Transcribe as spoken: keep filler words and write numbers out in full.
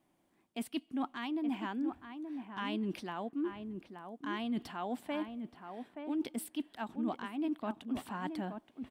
Es gibt nur einen Herrn, nur einen, Herrn einen, Glauben, einen Glauben, eine Taufe, eine Taufe und es gibt auch und nur einen Gott und Vater,